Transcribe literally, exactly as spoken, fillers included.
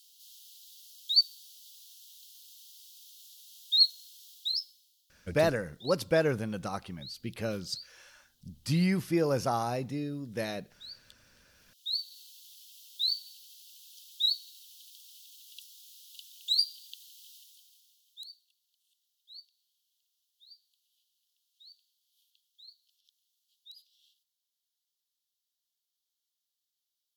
Better. What's better than the documents? Because do you feel as I do that